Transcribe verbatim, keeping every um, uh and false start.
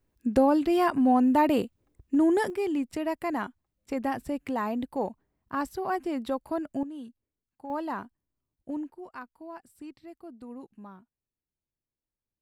ᱫᱚᱞ ᱨᱮᱭᱟᱜ ᱢᱚᱱᱫᱟᱲᱮ ᱱᱩᱱᱟᱹᱜ ᱜᱮ ᱞᱤᱪᱟᱹᱲ ᱟᱠᱟᱱᱟ ᱪᱮᱫᱟᱜ ᱥᱮ ᱠᱞᱟᱭᱮᱱᱴ ᱠᱚ ᱟᱥᱚᱜᱼᱟ ᱡᱮ ᱡᱚᱠᱷᱚᱱ ᱩᱱᱤᱭ ᱠᱚᱞᱟ ᱩᱱᱠᱩ ᱟᱠᱚᱣᱟᱜ ᱥᱤᱴ ᱨᱮᱠᱚ ᱫᱩᱲᱩᱵ ᱢᱟ ᱾